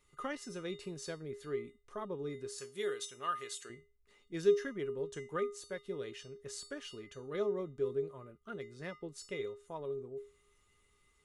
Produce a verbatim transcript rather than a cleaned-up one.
The crisis of eighteen seventy-three, probably the severest in our history, is attributable to great speculation, especially to railroad building on an unexampled scale following the war.